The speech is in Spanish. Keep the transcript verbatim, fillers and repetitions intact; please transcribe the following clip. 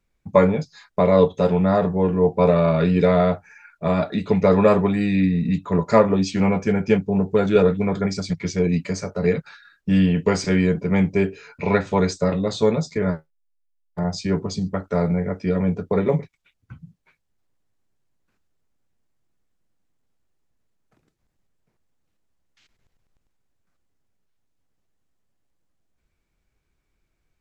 campañas para adoptar un árbol o para ir a, a- y comprar un árbol y, y colocarlo. Y si uno no tiene tiempo, uno puede ayudar a alguna organización que se dedique a esa tarea y pues evidentemente reforestar las zonas que han, han sido pues impactadas negativamente por el hombre.